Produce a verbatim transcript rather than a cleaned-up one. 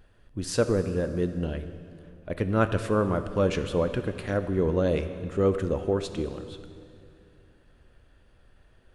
We separated at midnight. I could not defer my pleasure, so I took a cabriolet and drove to the horse dealer's.